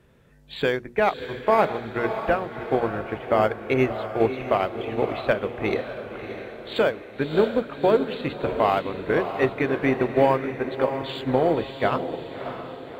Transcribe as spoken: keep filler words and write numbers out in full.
So the gap from five hundred down to four hundred fifty-five is forty-five, which is what we set up here. So the number closest to five hundred is going to be the one that's got the smallest gap,